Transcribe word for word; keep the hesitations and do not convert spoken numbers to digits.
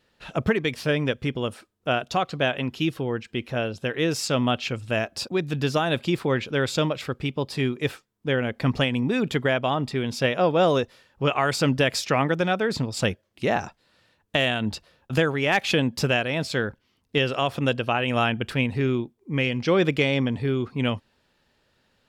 a pretty big thing that people have uh, talked about in Keyforge, because there is so much of that. With the design of Keyforge, there is so much for people to, if they're in a complaining mood, to grab onto and say, oh, well, it, well, are some decks stronger than others? And we'll say, yeah. And their reaction to that answer is often the dividing line between who may enjoy the game and who, you know,